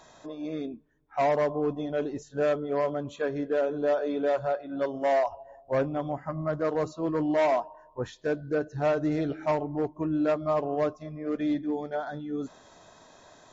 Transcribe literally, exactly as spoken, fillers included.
حاربوا دين الإسلام ومن شهد أن لا إله إلا الله وأن محمد رسول الله، واشتدت هذه الحرب كل مرة يريدون أن يزيلوا